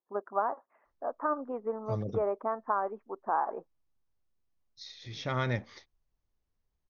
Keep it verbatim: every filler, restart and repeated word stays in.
var. Tam gezilmesi Anladım. gereken tarih bu tarih. Ş- Şahane.